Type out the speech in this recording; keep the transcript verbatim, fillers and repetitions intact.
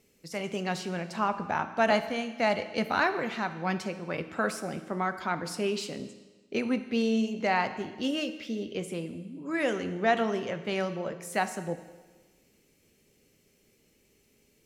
there's anything else you want to talk about. But I think that if I were to have one takeaway personally from our conversations, it would be that the E A P is a really readily available, accessible